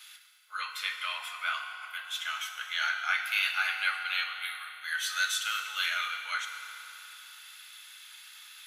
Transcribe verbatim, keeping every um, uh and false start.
real ticked off about Vince Johnson. But yeah, I, I can't. I have never been able to do root beer, so that's totally out of the question.